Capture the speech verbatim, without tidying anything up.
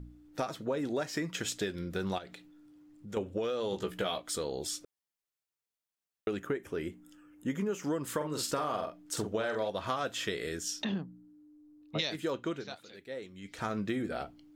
that's way less interesting than, like, the world of Dark Souls. Really quickly, you can just run from the start to where all the hard shit is. Like, yeah, if you're good exactly. enough at the game, you can do that.